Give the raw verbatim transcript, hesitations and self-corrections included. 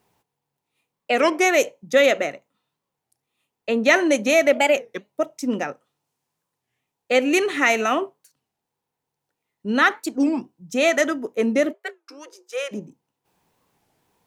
e roggere joyaɓere e jalde jeeɗiɓere e pottingal Erling Haaland natti ɗum jeeɗiɗo e nder pettuji jeeɗiɗi